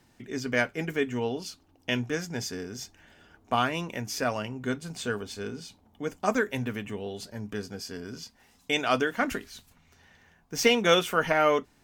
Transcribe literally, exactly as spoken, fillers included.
is about individuals and businesses buying and selling goods and services with other individuals and businesses in other countries. The same goes for how